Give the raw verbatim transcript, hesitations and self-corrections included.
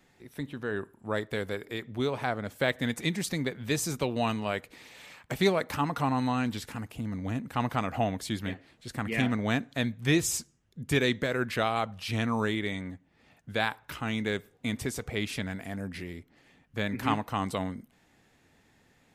I think you're very right there that it will have an effect. And it's interesting that this is the one, like, I feel like Comic-Con Online just kind of came and went. Comic-Con at Home, excuse me, yeah. just kind of yeah. came and went. And this did a better job generating that kind of anticipation and energy than mm-hmm. Comic-Con's own